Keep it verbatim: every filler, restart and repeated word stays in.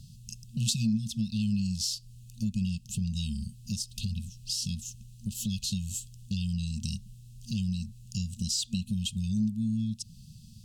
you're seeing multiple ironies open up from there. This kind of self-reflexive irony, that irony of the speaker's will in the world.